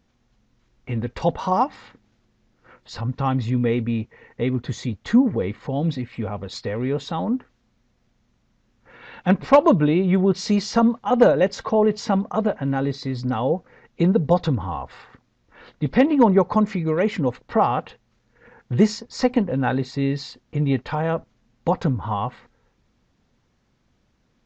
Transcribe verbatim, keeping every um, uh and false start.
in the top half. Sometimes you may be able to see two waveforms if you have a stereo sound. And probably you will see some other, let's call it some other analysis now in the bottom half. Depending on your configuration of Praat, this second analysis in the entire bottom half